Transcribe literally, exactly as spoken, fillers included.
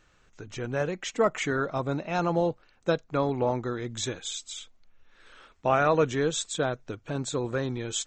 the genetic structure of an animal that no longer exists. Biologists at the Pennsylvania